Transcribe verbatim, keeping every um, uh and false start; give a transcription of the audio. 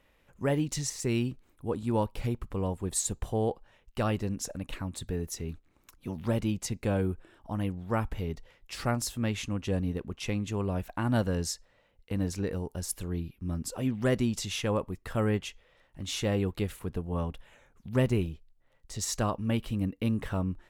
ready to see what you are capable of with support, guidance, and accountability. You're ready to go on a rapid, transformational journey that will change your life and others in as little as three months. Are you ready to show up with courage and share your gift with the world? Ready to start making an income